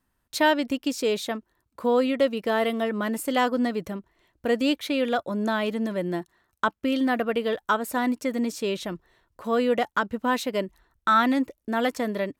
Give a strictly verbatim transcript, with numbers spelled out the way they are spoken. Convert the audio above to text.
ശിക്ഷാവിധിക്ക് ശേഷം ഖോയുടെ വികാരങ്ങൾ മനസ്സിലാകുന്നവിധം പ്രതീക്ഷയുള്ള ഒന്നായിരുന്നുവെന്ന് അപ്പീൽ നടപടികൾ അവസാനിച്ചതിന് ശേഷം ഖോയുടെ അഭിഭാഷകൻ ആനന്ദ് നളചന്ദ്രൻ